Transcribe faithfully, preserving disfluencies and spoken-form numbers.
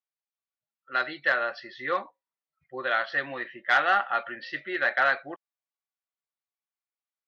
La dita decisió podrà ser modificada al principi de cada curs.